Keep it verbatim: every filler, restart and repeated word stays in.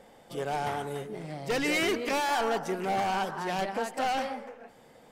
jiraane jalika la jirna jaay kasta